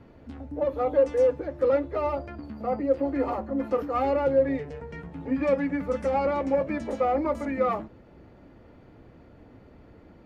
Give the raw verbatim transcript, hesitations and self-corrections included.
ਉਹ ਸਾਡੇ ਦੇਸ਼ ਦੇ ਕਲੰਕ ਆ। ਸਾਡੀ ਇੱਥੋਂ ਦੀ ਹਾਕਮ ਸਰਕਾਰ ਆ, ਜਿਹੜੀ ਬੀਜੇਪੀ ਦੀ ਸਰਕਾਰ ਆ, ਮੋਦੀ ਪ੍ਰਧਾਨ ਮੰਤਰੀ ਆ।